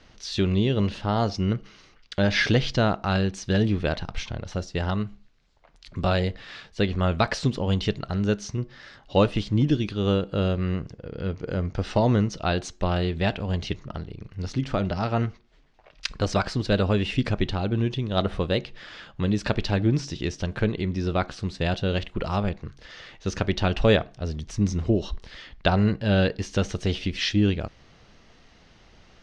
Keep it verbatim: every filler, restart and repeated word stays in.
inflationären Phasen äh, schlechter als Value-Werte abschneiden. Das heißt, wir haben bei, sage ich mal, wachstumsorientierten Ansätzen häufig niedrigere ähm, äh, äh, Performance als bei wertorientierten Anlegen. Das liegt vor allem daran, dass Wachstumswerte häufig viel Kapital benötigen, gerade vorweg. Und wenn dieses Kapital günstig ist, dann können eben diese Wachstumswerte recht gut arbeiten. Ist das Kapital teuer, also die Zinsen hoch, dann äh, ist das tatsächlich viel, viel schwieriger.